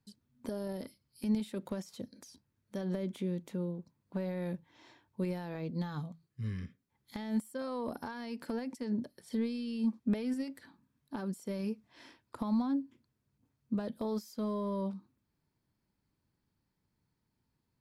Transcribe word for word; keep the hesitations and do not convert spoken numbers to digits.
the initial questions that led you to where we are right now. Mm. And so I collected three basic, I would say, common, but also